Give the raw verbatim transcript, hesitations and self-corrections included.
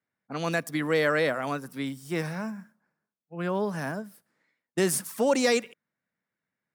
I don't want that to be rare air. I want it to be, yeah, we all have. There's forty-eight